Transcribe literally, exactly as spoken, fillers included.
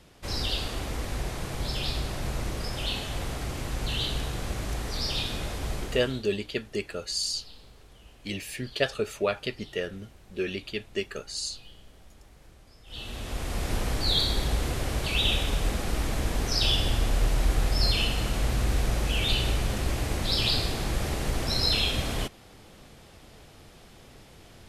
Capitaine de l'équipe d'Écosse. Il fut quatre fois capitaine de l'équipe d'Écosse.